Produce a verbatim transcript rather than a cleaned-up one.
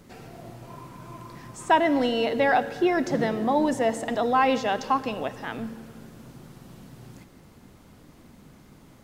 Suddenly, there appeared to them Moses and Elijah talking with him.